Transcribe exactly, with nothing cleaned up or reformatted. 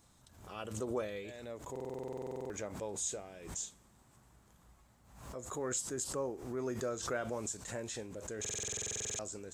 out of the way, and of course on both sides. Of course, this boat really does grab one's attention, but there's in this